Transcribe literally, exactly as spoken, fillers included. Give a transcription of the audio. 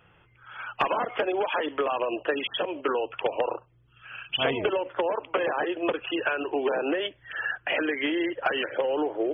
abaartani waxay bilaabantay shan bilood ka hor shan bilood ka hor bay ahayd markii aan ogaanay xilligii ay xooluhu